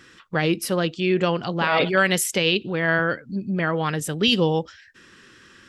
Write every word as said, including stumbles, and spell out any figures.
right? So like you don't allow, right. you're in a state where marijuana is illegal.